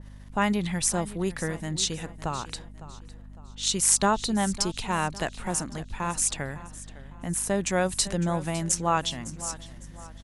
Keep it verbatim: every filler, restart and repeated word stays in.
finding herself weaker than she had thought. She stopped an empty cab that presently passed her, and so drove to the Milvains' lodgings.